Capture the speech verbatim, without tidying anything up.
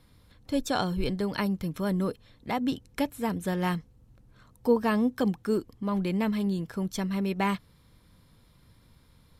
thuê trọ ở huyện Đông Anh, thành phố Hà Nội đã bị cắt giảm giờ làm. Cố gắng cầm cự mong đến năm hai nghìn không trăm hai mươi ba,